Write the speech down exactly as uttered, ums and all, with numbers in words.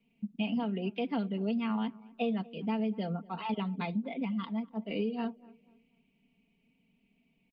Nghe cũng hợp lý, kết hợp được với nhau ấy. Em là kể ra bây giờ mà có ai làm bánh nữa chẳng hạn ấy, tao thấy ờ,